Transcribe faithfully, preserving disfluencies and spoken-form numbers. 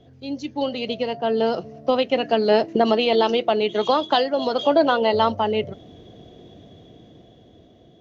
இஞ்சி பூண்டு இடிக்கிற கல்லு, துவைக்கிற கல்லு, இந்த மாதிரி எல்லாமே பண்ணிட்டு இருக்கோம். கல்வ முதற்கொண்டு நாங்க எல்லாம் பண்ணிட்டு இருக்கோம்.